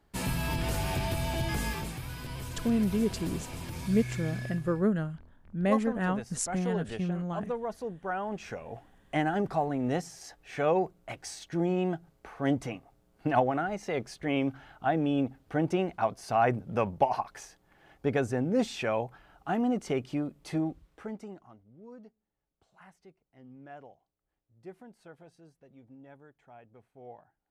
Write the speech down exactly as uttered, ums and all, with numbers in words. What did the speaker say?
Twin deities, Mitra and Varuna, measure Welcome out the span of human life. Of the Russell Brown Show, and I'm calling this show Extreme Printing. Now, when I say extreme, I mean printing outside the box. Because in this show, I'm going to take you to printing on wood, plastic, and metal. Different surfaces that you've never tried before.